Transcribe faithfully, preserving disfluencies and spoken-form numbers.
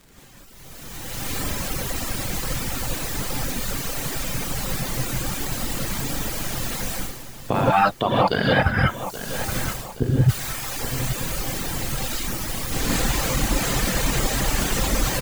Patok.